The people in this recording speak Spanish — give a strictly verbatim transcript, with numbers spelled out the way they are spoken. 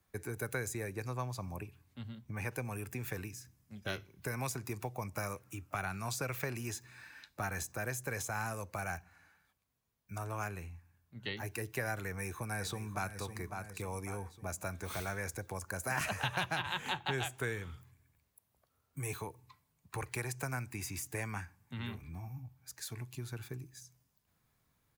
Te, te decía, ya nos vamos a morir. Uh-huh. Imagínate morirte infeliz. Okay. Tenemos el tiempo contado y para no ser feliz, para estar estresado, para... No lo vale. Okay. Hay, que, hay que darle. Me dijo una vez un vato que, que, que odio bastante. Ojalá vea este podcast. este, me dijo, ¿por qué eres tan antisistema? Uh-huh. Yo, no, es que solo quiero ser feliz.